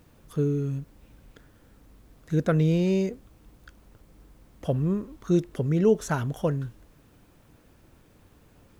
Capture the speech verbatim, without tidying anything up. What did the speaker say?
คือคือตอนนี้ผมคือผมมีลูกสามคน